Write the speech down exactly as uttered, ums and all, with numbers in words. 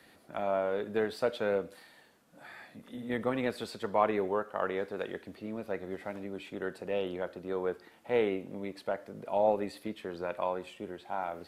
Uh, there's such a, you're going against just such a body of work already out there that you're competing with. Like if you're trying to do a shooter today, you have to deal with, hey, we expect all these features that all these shooters have.